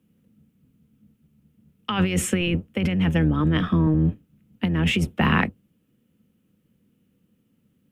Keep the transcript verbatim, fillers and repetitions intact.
obviously they didn't have their mom at home, and now she's back.